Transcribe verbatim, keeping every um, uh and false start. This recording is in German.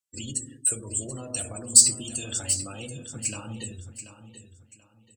Gebiet für Bewohner der Ballungsgebiete Rhein-Main und Lahn-Inn.